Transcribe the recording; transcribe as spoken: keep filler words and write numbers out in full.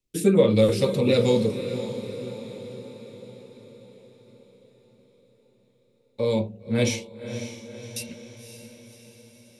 فلفل ولا شطة اللي هي بودر؟ اه ماشي.